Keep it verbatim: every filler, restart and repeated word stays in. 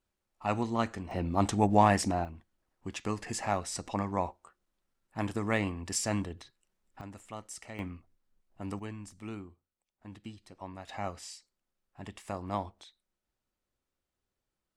I will liken him unto a wise man, which built his house upon a rock. And the rain descended, and the floods came, and the winds blew, and beat upon that house, and it fell not,